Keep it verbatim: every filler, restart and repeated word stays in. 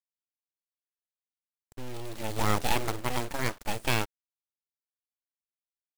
Về già thì em mình phải lên kế hoạch để cho